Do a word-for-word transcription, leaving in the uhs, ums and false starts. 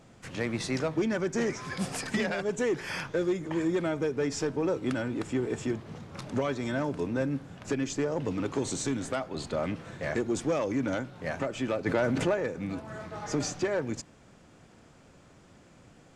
J V C though? We never did. we yeah. never did. Uh, we, we, you know, they, they said, well, look, you know, if you if you're writing an album, then finish the album. And of course, as soon as that was done, yeah. it was, well, you know, yeah. perhaps you'd like to go out and play it. And so we said, yeah. We